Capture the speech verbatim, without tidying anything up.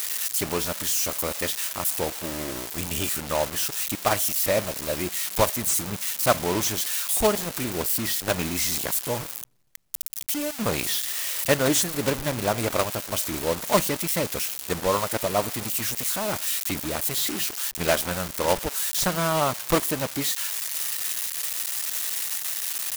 και μπορείς να πεις στους ακροατές αυτό που είναι η γνώμη σου. Υπάρχει θέμα δηλαδή που αυτή τη στιγμή θα μπορούσες χωρίς να πληγωθείς να μιλήσεις γι' αυτό? Τι εννοείς? Εννοείς ότι δεν πρέπει να μιλάμε για πράγματα που μας πληγώνουν? Όχι, αντιθέτως. Δεν μπορώ να καταλάβω τη δική σου τη χαρά, τη διάθεσή σου. Μιλάς με έναν τρόπο σαν να πρόκειται να πεις